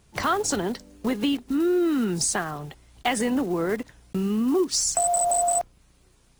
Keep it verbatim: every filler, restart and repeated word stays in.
consonant with the mm sound, as in the word moose.